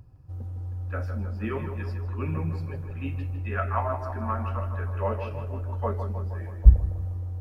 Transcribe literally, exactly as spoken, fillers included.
Das Museum ist Gründungsmitglied der Arbeitsgemeinschaft der Deutschen Rotkreuz-Museen.